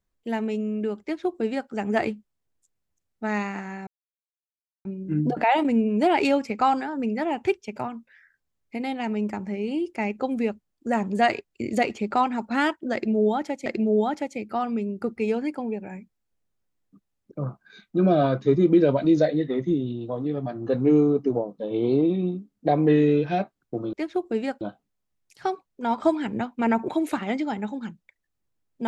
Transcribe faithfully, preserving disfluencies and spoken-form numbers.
là mình được tiếp xúc với việc giảng dạy. Và ừ. được cái là mình rất là yêu trẻ con nữa, mình rất là thích trẻ con. Thế nên là mình cảm thấy cái công việc giảng dạy, dạy trẻ con học hát, dạy múa cho trẻ múa cho trẻ con, mình cực kỳ yêu thích công việc đấy. Ờ. Nhưng mà thế thì bây giờ bạn đi dạy như thế thì gọi như là bạn gần như từ bỏ cái đam mê hát của mình. Tiếp xúc với việc à? Không, nó không hẳn đâu, mà nó cũng không phải nữa chứ không phải nó không hẳn.